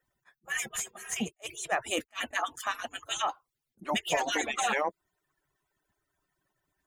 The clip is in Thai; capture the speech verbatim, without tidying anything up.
ไม่ไม่ไม่ไอ้ที่แบบเหตุการณ์ดาวอังคารมันก็ ยกไม่มีฟ้ออะงไรไปมันก็ แล้ว